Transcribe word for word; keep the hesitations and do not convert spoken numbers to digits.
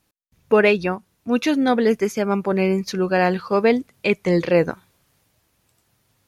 Por ello, muchos nobles deseaban poner en su lugar al joven Etelredo.